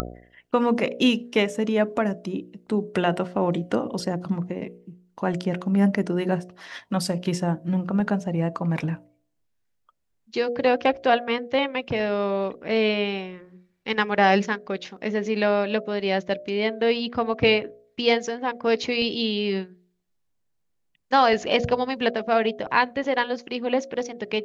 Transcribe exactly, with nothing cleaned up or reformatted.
Como que, ¿y qué sería para ti tu plato favorito? O sea, como que cualquier comida que tú digas, no sé, quizá nunca me cansaría de comerla. Yo creo que actualmente me quedo eh, enamorada del sancocho. Ese sí lo, lo podría estar pidiendo y como que pienso en sancocho y, y no, es, es como mi plato favorito. Antes eran los frijoles, pero siento que